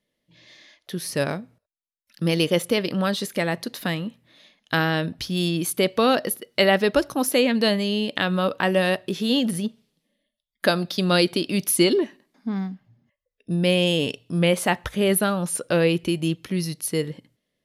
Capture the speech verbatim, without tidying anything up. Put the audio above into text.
tout ça. Mais elle est restée avec moi jusqu'à la toute fin. Euh, puis c'était pas... Elle avait pas de conseils à me donner. Elle m'a, elle a rien dit comme qui m'a été utile. Hmm. Mais, mais sa présence a été des plus utiles.